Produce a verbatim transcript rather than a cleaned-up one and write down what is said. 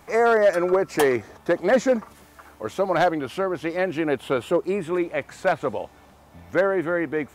area in which a technician or someone having to service the engine, it's uh, so easily accessible. Very, very big